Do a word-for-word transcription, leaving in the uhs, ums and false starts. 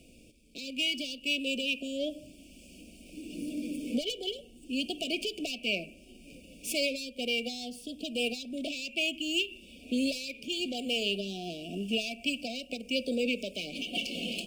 आगे जाके मेरे को बोलो बोलो, ये तो परिचित बातें है। सेवा करेगा, सुख देगा, बुढ़ापे की लाठी बनेगा। लाठी कहाँ पड़ती है तुम्हें भी पता है।